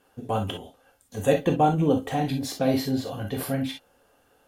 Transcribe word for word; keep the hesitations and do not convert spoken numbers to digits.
the bundle, the vector bundle of tangent spaces on a differential